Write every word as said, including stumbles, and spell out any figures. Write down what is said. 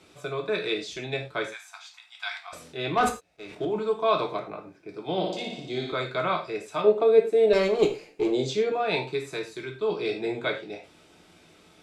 ますので、一緒にね、解説させていただきます。えー、まず、ゴールドカードからなんですけども、新規入会からさんかげつ以内ににじゅうまんえん決済すると年会費ね、